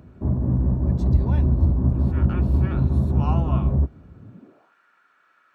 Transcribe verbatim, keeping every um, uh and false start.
What you doing? I said swallow.